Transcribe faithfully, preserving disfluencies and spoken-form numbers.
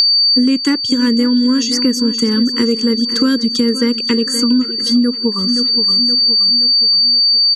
L'étape ira néanmoins jusqu'à son terme avec la victoire du Kazakh Alexandre Vinokourov.